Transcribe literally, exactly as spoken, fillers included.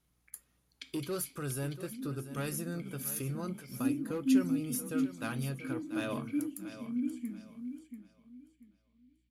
It was presented to the President of Finland by Culture Minister Tanja Karpela.